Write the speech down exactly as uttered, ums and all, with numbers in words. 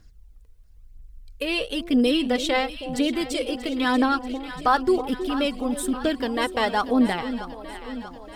एह् इक नेही दशा ऐ जेह्‌दे च इक ञ्याणा बाद्धू इक्किमें गुणसूत्र कन्नै पैदा होंदा ऐ।